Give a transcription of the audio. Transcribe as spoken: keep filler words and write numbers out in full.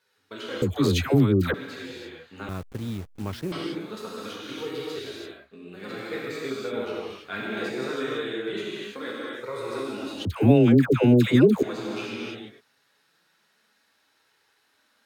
Большой вопрос, чем вы тратите на три машины? Ну, доставка даже три водителя. Наверняка это стоит дороже. Они мне сказали вещь, про которую я сразу не задумался, что, мол, мы к этому клиенту возим машину